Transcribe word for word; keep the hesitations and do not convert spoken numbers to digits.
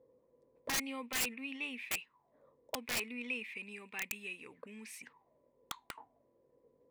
Ta ni ọba ìlú Ilé-Ifẹ̀? Ọba ìlú Ilé-Ifẹ̀ ni Ọba Adéyẹyè Ògúnwùsì.